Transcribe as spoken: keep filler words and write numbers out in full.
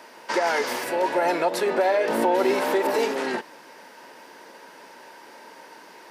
Go, four grand, not too bad, forty, fifty.